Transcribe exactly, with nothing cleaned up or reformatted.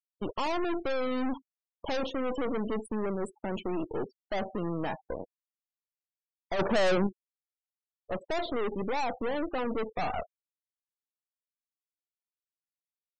The only thing patriotism gets you in this country is fucking nothing. Okay? Especially if you're black, you ain't gonna get far.